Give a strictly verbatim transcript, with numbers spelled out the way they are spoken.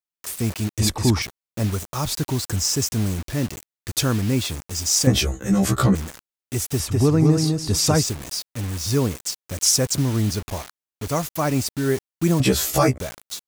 thinking is crucial, and with obstacles consistently impending, determination is essential in overcoming them. It's this, this willingness, willingness, decisiveness, and resilience that sets Marines apart. With our fighting spirit, we don't just fight battles,